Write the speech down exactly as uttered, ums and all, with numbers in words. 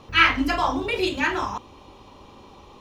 อ่ะมึงจะบอกมึงไม่ผิดงั้นหรอ